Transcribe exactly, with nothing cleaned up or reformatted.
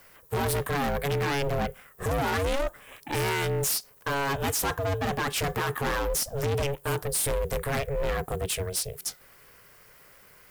boys and girls, we're going to go into it. Who are you? And uh, let's talk a little bit about your background leading up to the great miracle that you received.